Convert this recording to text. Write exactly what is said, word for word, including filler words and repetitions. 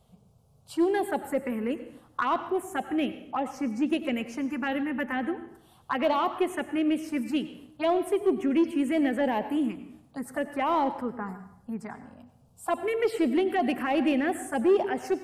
क्यों ना सबसे पहले आपको सपने और शिव जी के कनेक्शन के बारे में बता दूं। अगर आपके सपने में शिव जी या उनसे कुछ जुड़ी चीजें नजर आती हैं तो इसका क्या अर्थ होता है ये जानिए। सपने में शिवलिंग का दिखाई देना सभी अशुभ